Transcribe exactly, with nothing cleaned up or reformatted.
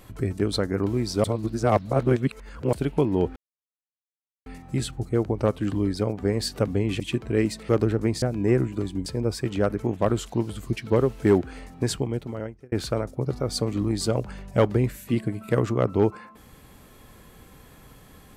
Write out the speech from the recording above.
Perdeu o zagueiro Luizão no desabado um tricolor. Isso porque o contrato de Luizão vence também em vinte e três. O jogador já vence em janeiro de dois mil e vinte, sendo assediado por vários clubes do futebol europeu. Nesse momento, o maior interessado na contratação de Luizão é o Benfica, que quer o jogador